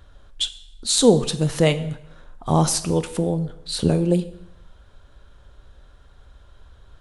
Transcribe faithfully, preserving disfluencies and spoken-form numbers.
"Sort of a thing?" asked Lord Fawn slowly.